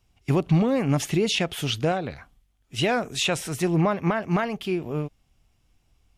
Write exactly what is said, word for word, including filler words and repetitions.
И вот мы на встрече обсуждали. Я сейчас сделаю мал- мал- маленький